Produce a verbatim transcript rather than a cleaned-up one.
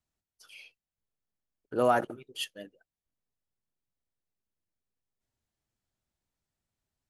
اللي هو على اليمين والشمال يعني.